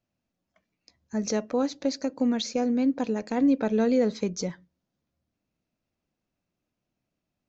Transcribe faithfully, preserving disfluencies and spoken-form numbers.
Al Japó es pesca comercialment per la carn i per l'oli del fetge.